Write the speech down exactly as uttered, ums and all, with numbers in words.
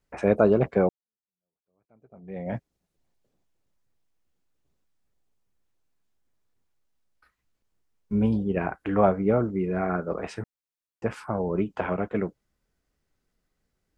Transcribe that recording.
Ese detalle les quedó bastante también, ¿eh? Mira, lo había olvidado. Ese es de mis favoritas, ahora que lo